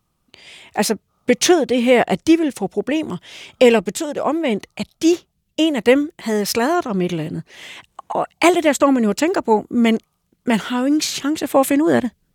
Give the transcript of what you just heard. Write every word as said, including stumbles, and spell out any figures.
Altså, betød det her, at de ville få problemer, eller betød det omvendt, at de, en af dem, havde sladret om et eller andet? Og alt det der står man jo og tænker på, men man har jo ingen chance for at finde ud af det.